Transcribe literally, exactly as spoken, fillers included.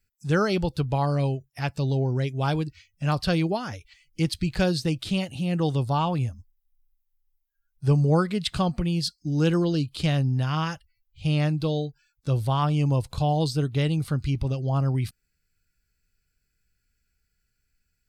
they're able to borrow at the lower rate. Why would, and I'll tell you why. It's because they can't handle the volume. The mortgage companies literally cannot handle the volume of calls they're getting from people that want to refinance.